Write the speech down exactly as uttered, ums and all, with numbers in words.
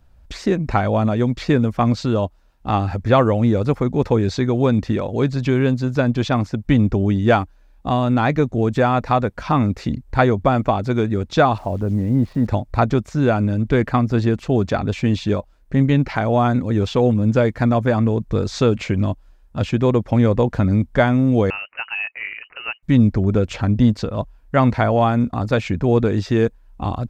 骗台湾啊，用骗的方式哦啊比较容易哦，这回过头也是一个问题哦。我一直觉得认知战就像是病毒一样啊、呃，哪一个国家它的抗体，它有办法这个有较好的免疫系统，它就自然能对抗这些错假的讯息哦。偏偏台湾，我有时候我们在看到非常多的社群哦，啊，许多的朋友都可能甘为病毒的传递者哦，让台湾啊在许多的一些啊